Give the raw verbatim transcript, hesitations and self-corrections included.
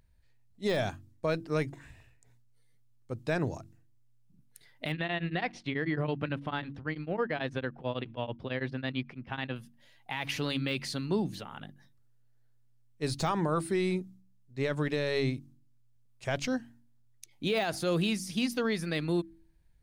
Yeah, but like, but then what? And then next year, you're hoping to find three more guys that are quality ball players, and then you can kind of actually make some moves on it. Is Tom Murphy the everyday catcher? Yeah, so he's he's the reason they moved